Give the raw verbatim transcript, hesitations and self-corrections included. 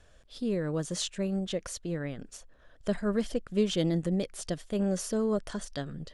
Here was a strange experience, the horrific vision in the midst of things so accustomed.